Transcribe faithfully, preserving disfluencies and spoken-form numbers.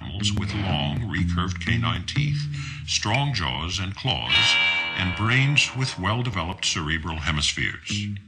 with long, recurved canine teeth, strong jaws and claws, and brains with well-developed cerebral hemispheres.